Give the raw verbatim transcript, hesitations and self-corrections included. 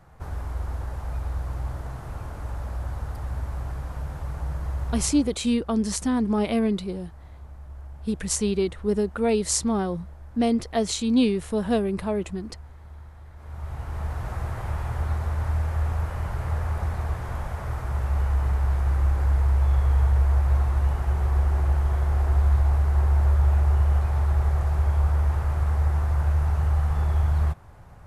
"I see that you understand my errand here," he proceeded with a grave smile, meant, as she knew, for her encouragement.